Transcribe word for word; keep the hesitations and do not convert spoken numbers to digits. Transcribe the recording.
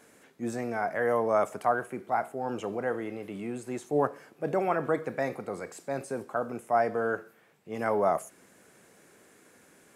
using uh, aerial uh, photography platforms or whatever you need to use these for, but don't want to break the bank with those expensive carbon fiber, you know, uh,